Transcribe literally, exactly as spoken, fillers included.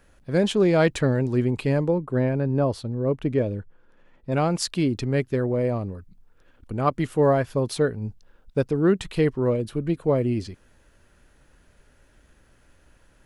Eventually I turned, leaving Campbell, Grant, and Nelson roped together and on ski to make their way onward, but not before I felt certain that the route to Cape Royds would be quite easy.